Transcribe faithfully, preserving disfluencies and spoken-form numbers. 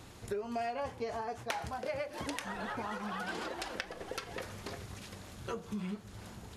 तुम्हारा क्या काम है?